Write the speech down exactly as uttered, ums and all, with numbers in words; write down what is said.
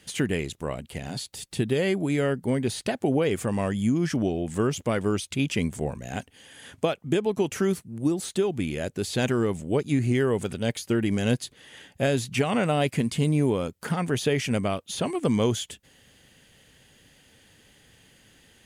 Yesterday's broadcast. Today we are going to step away from our usual verse-by-verse teaching format, but biblical truth will still be at the center of what you hear over the next thirty minutes as John and I continue a conversation about some of the most